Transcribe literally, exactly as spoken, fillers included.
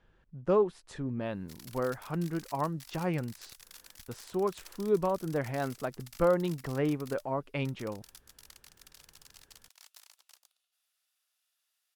Those two men were hundred-armed giants. The swords flew about in their hands like the burning glaive of the Archangel.